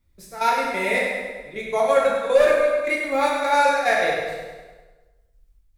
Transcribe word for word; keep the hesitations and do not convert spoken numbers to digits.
सारी में रिकॉर्ड तोड़ बिक्री भऽ रहल अछि।